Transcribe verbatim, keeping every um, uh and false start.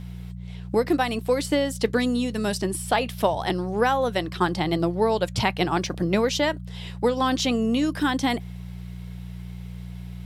We're combining forces to bring you the most insightful and relevant content in the world of tech and entrepreneurship. We're launching new content